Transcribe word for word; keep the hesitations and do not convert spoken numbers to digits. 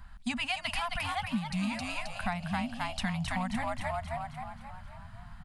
You begin, you to, begin comprehend to comprehend me, do you? Do you? Cried, cried, cried, turning toward her.